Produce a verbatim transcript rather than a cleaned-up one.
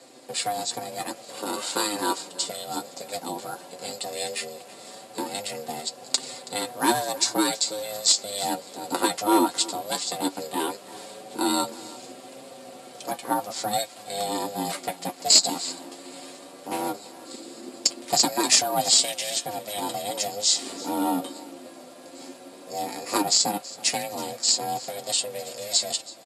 I'm sure that's going to get up uh, high enough to, uh, to get over into the engine, uh, engine bays. And rather than try to use the, uh, the hydraulics to lift it up and down, um, went to Harbor Freight and I picked up this stuff. Um, because I'm not sure where the C G is going to be on the engines, um, yeah, and how to set up chain lengths, so I figured this would be the easiest.